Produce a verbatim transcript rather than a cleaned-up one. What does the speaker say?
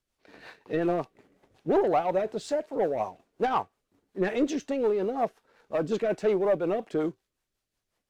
And uh, we'll allow that to set for a while. Now, now interestingly enough, I just got to tell you what I've been up to.